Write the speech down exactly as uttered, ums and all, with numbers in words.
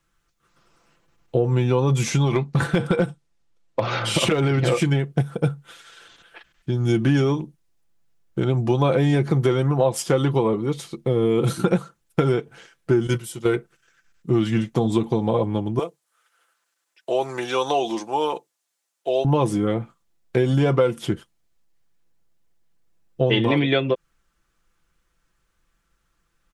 on milyonu düşünürüm. Şöyle bir Ya, düşüneyim. Şimdi bir yıl benim buna en yakın dönemim askerlik olabilir. Ee, hani belli bir süre özgürlükten uzak olma anlamında. on milyona olur mu? Olmaz ya. elliye belki. elli Ondan milyon dolar